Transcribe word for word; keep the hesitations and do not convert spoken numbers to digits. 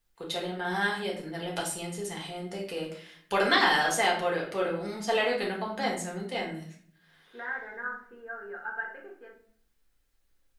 escucharle más y a tenerle paciencia a esa gente que por nada, o sea, por, por un salario que no compensa, ¿me entiendes? Claro, no, sí, obvio. Aparte que siento